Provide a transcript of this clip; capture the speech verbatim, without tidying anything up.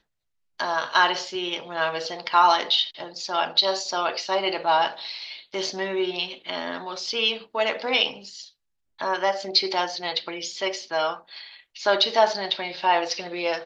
uh, Odyssey when I was in college. And so I'm just so excited about this movie, and we'll see what it brings. Uh, that's in two thousand twenty-six, though. So two thousand twenty-five is going to be a